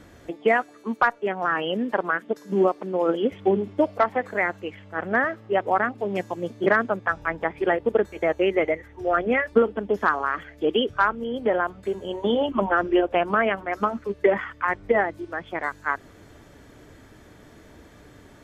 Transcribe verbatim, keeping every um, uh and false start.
ajak empat yang lain termasuk dua penulis untuk proses kreatif karena tiap orang punya pemikiran tentang Pancasila itu berbeda-beda dan semuanya belum tentu salah. Jadi kami dalam tim ini mengambil tema yang memang sudah ada di masyarakat.